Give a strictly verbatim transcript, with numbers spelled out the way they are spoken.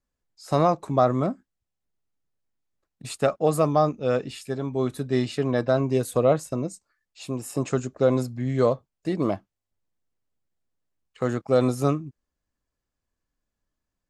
Sanal kumar mı? İşte o zaman e, işlerin boyutu değişir. Neden diye sorarsanız, şimdi sizin çocuklarınız büyüyor, değil mi? Çocuklarınızın